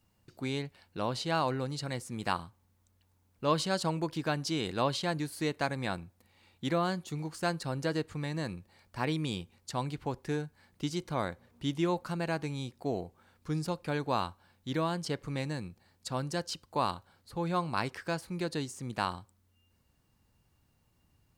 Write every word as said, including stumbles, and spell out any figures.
십구일 러시아 언론이 전했습니다. 러시아 정보기관지 러시아 뉴스에 따르면 이러한 중국산 전자제품에는 다리미, 전기포트, 디지털, 비디오 카메라 등이 있고 분석 결과 이러한 제품에는 전자칩과 소형 마이크가 숨겨져 있습니다.